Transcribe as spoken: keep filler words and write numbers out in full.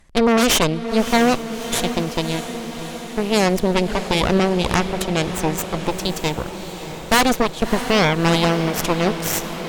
"Immolation, you call it?" she continued, her hands moving quickly among the appurtenances of the tea table. "That is what you prefer, my young Mister Noakes?"